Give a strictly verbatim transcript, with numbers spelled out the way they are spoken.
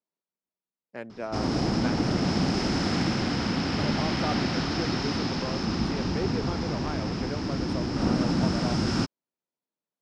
And uh, off topic, have you been to visit LeBron's museum? Maybe if I'm in Ohio, which I don't find myself in Ohio all that often.